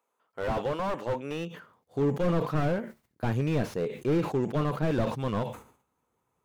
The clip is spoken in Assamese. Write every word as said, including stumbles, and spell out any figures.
ৰাৱণৰ ভগ্নী শূৰ্পণখাৰ কাহিনী আছে। এই শূৰ্পণখাই লক্ষ্মণক